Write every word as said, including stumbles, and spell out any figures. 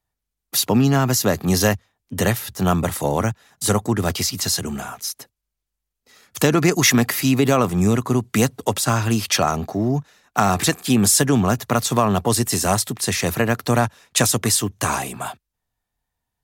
Vzpomíná ve své knize Draft number four z roku dva tisíce sedmnáct. V té době už McPhee vydal v New Yorkeru pět obsáhlých článků a předtím sedm let pracoval na pozici zástupce šéfredaktora časopisu Time.